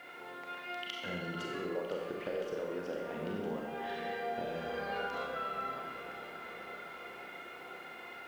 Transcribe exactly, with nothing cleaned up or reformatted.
and a lot of the players that are using I knew. Uh,